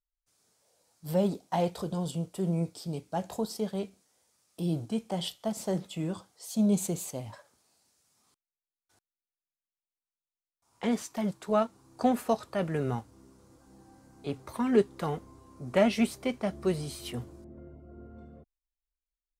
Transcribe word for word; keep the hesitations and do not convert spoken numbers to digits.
Veille à être dans une tenue qui n'est pas trop serrée et détache ta ceinture si nécessaire. Installe-toi confortablement et prends le temps d'ajuster ta position.